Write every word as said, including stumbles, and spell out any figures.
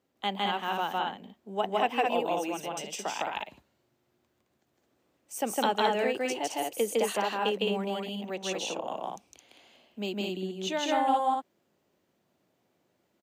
and have, have fun. What, what have you always wanted, wanted to try? try? Some, Some other, other great tips is, is to have a morning ritual. Maybe, Maybe you journal,